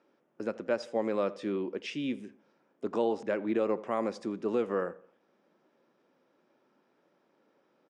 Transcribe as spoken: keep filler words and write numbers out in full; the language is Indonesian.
is that the best formula to achieve the goals that WeDodo promised to deliver?